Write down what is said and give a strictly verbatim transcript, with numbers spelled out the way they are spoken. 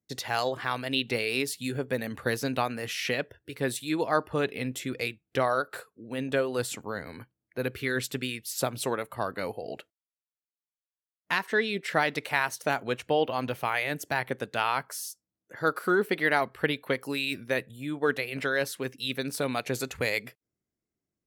to tell how many days you have been imprisoned on this ship because you are put into a dark, windowless room that appears to be some sort of cargo hold. After you tried to cast that witch bolt on Defiance back at the docks, her crew figured out pretty quickly that you were dangerous with even so much as a twig.